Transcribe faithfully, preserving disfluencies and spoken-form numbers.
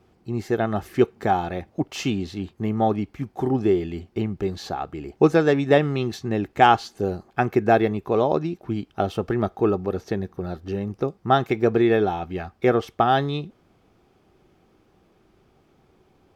inizieranno a fioccare, uccisi nei modi più crudeli e impensabili. Oltre a David Hemmings nel cast anche Daria Nicolodi, qui alla sua prima collaborazione con Argento, ma anche Gabriele Lavia, Eros Pagni,